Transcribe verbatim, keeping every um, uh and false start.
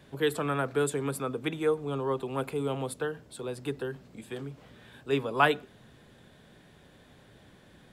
Okay, it's turning on that bell so you miss another video. We on the road to one K. We almost there. So let's get there. You feel me? Leave a like.